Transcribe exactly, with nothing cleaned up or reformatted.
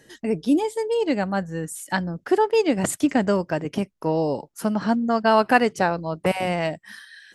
なんかギネスビールがまず、あの、黒ビールが好きかどうかで結構、その反応が分かれちゃうので、